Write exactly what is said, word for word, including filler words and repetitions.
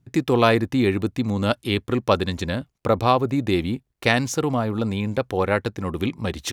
ആയിരത്തി തൊള്ളായിരത്തി എഴുപത്തിമൂന്ന് ഏപ്രിൽ പതിനഞ്ചിന് പ്രഭാവതി ദേവി ക്യാൻസറുമായുള്ള നീണ്ട പോരാട്ടത്തിനൊടുവിൽ മരിച്ചു.